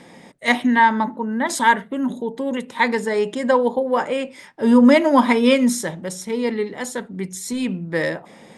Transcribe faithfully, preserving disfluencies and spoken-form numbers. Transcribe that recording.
احنا ما كناش عارفين خطورة حاجة زي كده، وهو ايه، يومين وهينسى، بس هي للأسف بتسيب